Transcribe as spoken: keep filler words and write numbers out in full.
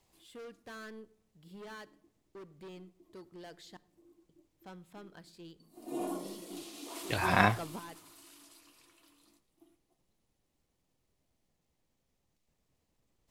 ꯁꯨꯜꯇꯥꯟ ꯘꯤꯌꯥꯊ ꯎꯗ-ꯗꯤꯟ ꯇꯨꯘꯂꯛ ꯁꯥꯍꯒꯤ ꯐꯝꯐꯝ ꯑꯁꯤ ꯗꯤꯜꯂꯤꯒꯤ ꯑꯧꯔꯪꯒꯕꯥꯗ